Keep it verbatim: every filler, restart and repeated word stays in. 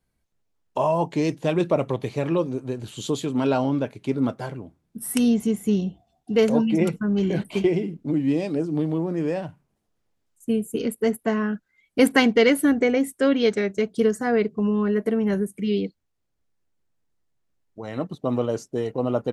Oh, ok, tal vez para protegerlo de, de- de sus socios mala onda que quieren matarlo. Sí, sí, sí, de su Ok, misma familia, ok, sí. muy bien, es muy, muy buena idea. Sí, sí, está, está, está interesante la historia, ya, ya quiero saber cómo la terminas de escribir. Bueno, pues cuando la, este, cuando la